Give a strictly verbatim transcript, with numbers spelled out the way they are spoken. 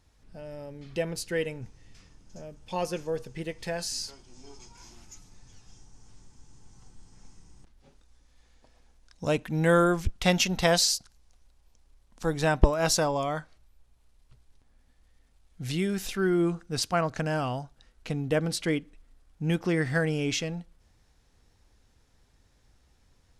um, demonstrating uh, positive orthopedic tests. Like nerve tension tests, for example, S L R. View through the spinal canal can demonstrate nuclear herniation.